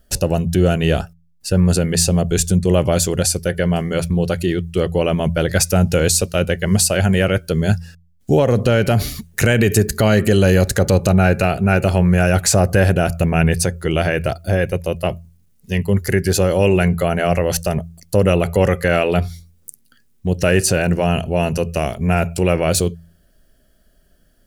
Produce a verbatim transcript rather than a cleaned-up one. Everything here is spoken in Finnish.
johtavan työn ja semmoisen, missä mä pystyn tulevaisuudessa tekemään myös muutakin juttuja kuin olemaan pelkästään töissä tai tekemässä ihan järjettömiä vuorotöitä. Kreditit kaikille, jotka tota, näitä, näitä hommia jaksaa tehdä, että mä en itse kyllä heitä, heitä tota, niin kuin kritisoi ollenkaan ja arvostan todella korkealle, mutta itse en vaan, vaan tota, näe tulevaisuutta